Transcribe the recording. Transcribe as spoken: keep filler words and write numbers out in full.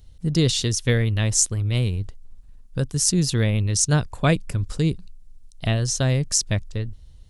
The dish is very nicely made, but the suzerain is not quite complete, as I expected.